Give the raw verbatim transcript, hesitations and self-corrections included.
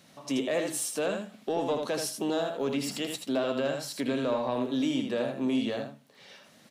de eldste, overprestene og de skriftlærde skulle la ham lide mye.